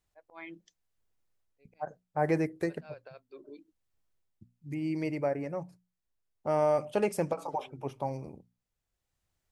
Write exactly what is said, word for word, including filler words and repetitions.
Point. ठीक है, आ- आगे देखते हैं बता क्या। बता अब दो। बी मेरी बारी है ना। अ, चल एक सिंपल सा क्वेश्चन हम्म, पूछता हूँ।